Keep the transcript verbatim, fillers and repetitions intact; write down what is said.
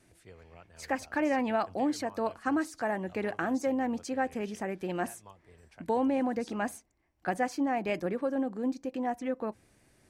しかし彼らには恩赦とハマスから抜ける安全な道が提示されています。亡命もできます。ガザ市内でどれほどの軍事的な圧力を